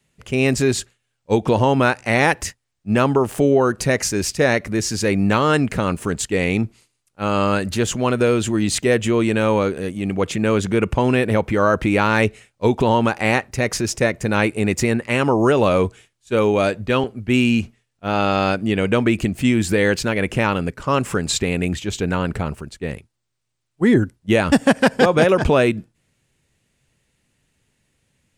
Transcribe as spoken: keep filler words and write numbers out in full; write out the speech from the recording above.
Kansas, Oklahoma at number four Texas Tech. This is a non-conference game. Uh, just one of those where you schedule, you know, uh, you know what you know is a good opponent, help your R P I. Oklahoma at Texas Tech tonight, and it's in Amarillo. So uh, don't be, uh, you know, don't be confused there. It's not going to count in the conference standings. Just a non-conference game. Weird. Yeah. Well, Baylor played